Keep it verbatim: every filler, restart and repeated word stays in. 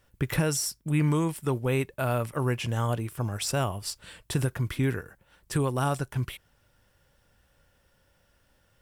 because we move the weight of originality from ourselves to the computer to allow the computer